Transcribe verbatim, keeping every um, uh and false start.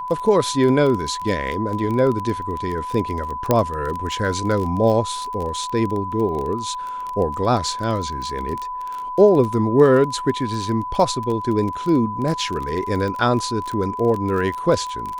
Of course, you know this game, and you know the difficulty of thinking of a proverb which has no moss or stable doors or glass houses in it, all of them words which it is impossible to include naturally in an answer to an ordinary question.